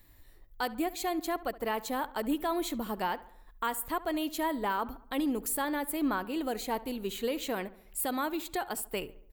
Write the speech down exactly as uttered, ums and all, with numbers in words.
अध्यक्षांच्या पत्राच्या अधिकांश भागात आस्थापनेच्या लाभ आणि नुकसानाचे मागील वर्षातील विश्लेषण समाविष्ट असते.